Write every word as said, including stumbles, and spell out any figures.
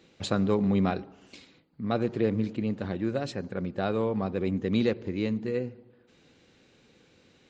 pasando muy mal. Más de tres mil quinientas ayudas se han tramitado, más de veinte mil expedientes.